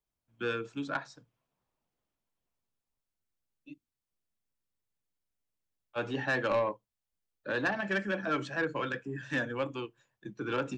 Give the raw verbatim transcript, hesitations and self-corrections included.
بفلوس احسن. اه دي حاجه اه. آه، لا انا كده كده الحقيقة مش عارف اقول لك ايه يعني برضو. انت دلوقتي